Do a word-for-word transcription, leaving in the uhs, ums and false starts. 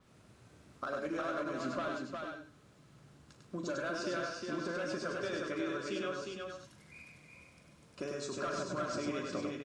a la querida banda municipal. Muchas gracias, muchas gracias a ustedes, queridos vecinos, que desde sus casas puedan seguir esto.